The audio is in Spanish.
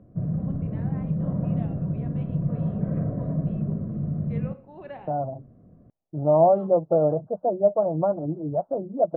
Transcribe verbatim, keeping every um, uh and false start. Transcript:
Como si nada, ay no, mira, me voy a México y llego contigo. ¡Qué locura! Claro. No, y No, lo peor es que seguía con el mano, y ella seguía,